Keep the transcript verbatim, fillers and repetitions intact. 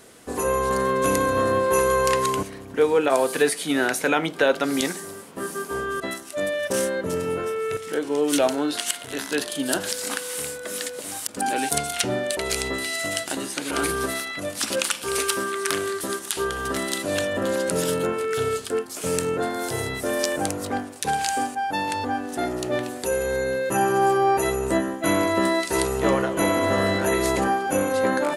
Luego la otra esquina hasta la mitad también. Luego doblamos esta esquina. Dale. Allá está grabando. Y ahora vamos a doblar esto hacia acá.